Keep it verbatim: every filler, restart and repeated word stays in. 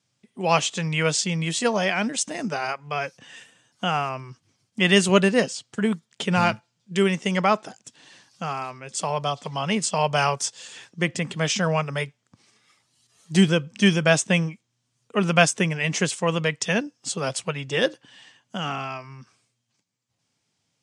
Washington, U S C, and U C L A. I understand that, but um, it is what it is. Purdue cannot mm-hmm. do anything about that. Um, it's all about the money. It's all about the Big Ten commissioner wanting to make do the do the best thing or the best thing in interest for the Big Ten. So that's what he did. Um,